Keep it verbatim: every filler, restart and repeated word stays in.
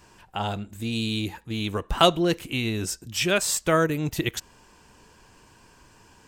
Um, the the Republic is just starting to. Ex-